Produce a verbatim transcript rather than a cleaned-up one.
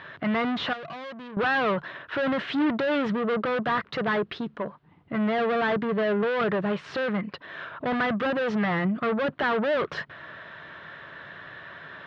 and then shall all be well, for in a few days we will go back to thy people, and there will I be their lord, or thy servant, or my brother's man, or what thou wilt.